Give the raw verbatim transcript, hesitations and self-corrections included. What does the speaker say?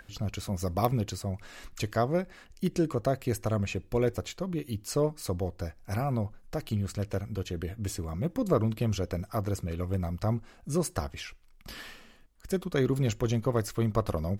czy są zabawne, czy są ciekawe i tylko takie staramy się polecać Tobie i co sobotę rano taki newsletter do Ciebie wysyłamy, pod warunkiem, że ten adres mailowy nam tam zostawisz. Chcę tutaj również podziękować swoim patronom,